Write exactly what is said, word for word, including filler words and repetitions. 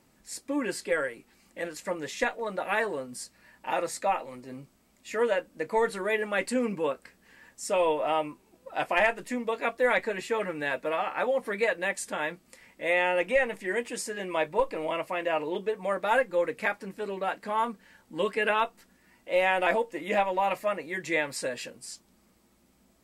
Spootiskerry, and it's from the Shetland Islands out of Scotland. And sure, that the chords are right in my tune book. So um, if I had the tune book up there, I could have showed him that, but I, I won't forget next time. And again, if you're interested in my book and want to find out a little bit more about it, go to captain fiddle dot com, look it up, and I hope that you have a lot of fun at your jam sessions.